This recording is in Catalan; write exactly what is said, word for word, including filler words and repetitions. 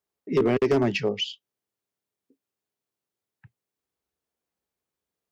i Berga Majors.